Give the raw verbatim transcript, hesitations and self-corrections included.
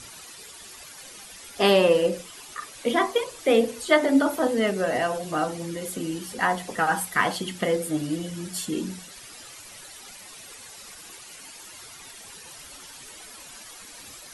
É, eu já tentei. Você já tentou fazer é, algum, algum desses. Ah, tipo aquelas caixas de presente?